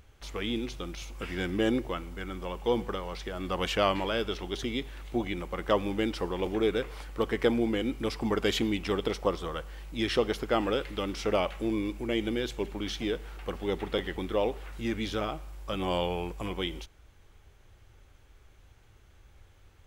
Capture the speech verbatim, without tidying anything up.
Els veïns, doncs, evidentment, quan venen de la compra o si han de baixar a maletes o el que sigui, puguin aparcar un moment sobre la vorera, però que aquest moment no es converteixi en mitja hora, tres quarts d'hora. I això, aquesta càmera, doncs, serà un, una eina més pel policia per poder portar aquest control i avisar en, el, en els veïns.